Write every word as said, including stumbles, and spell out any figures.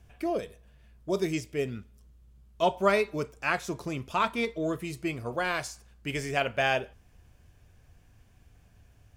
good. Whether he's been upright with actual clean pocket or if he's being harassed because he's had a bad